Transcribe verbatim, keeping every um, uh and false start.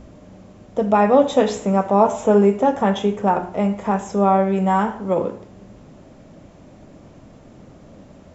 The Bible Church Singapore, Seletar Country Club and Casuarina Road